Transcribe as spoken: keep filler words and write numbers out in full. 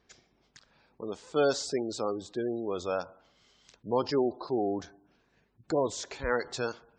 one of the first things I was doing was a module called God's Character